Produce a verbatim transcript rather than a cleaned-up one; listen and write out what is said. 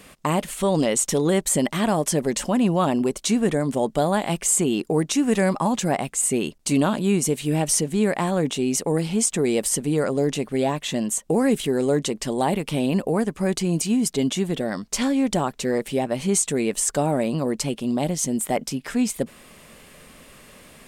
Add fullness to lips in adults over twenty-one with Juvederm Volbella X C or Juvederm Ultra X C. Do not use if you have severe allergies or a history of severe allergic reactions, or if you're allergic to lidocaine or the proteins used in Juvederm. Tell your doctor if you have a history of scarring or taking medicines that decrease the...